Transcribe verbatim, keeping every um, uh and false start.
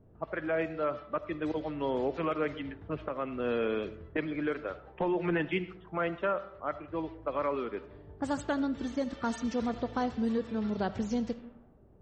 Апрель айында Баткенде болгон окуялардан кийин биз тыныштаган демилгелерде толугу менен жыйынтык чыкмайынча ар бир жолуктукта карала берет. Казакстандын президенти Касым Жомарт Токаев мөөнөтүнөн мурда президенттик